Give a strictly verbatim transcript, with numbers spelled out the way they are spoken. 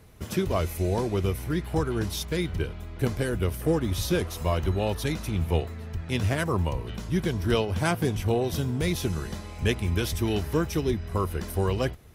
two by four with a three quarter inch spade bit compared to forty-six by DeWalt's eighteen volt. In hammer mode, you can drill half inch holes in masonry, making this tool virtually perfect for electric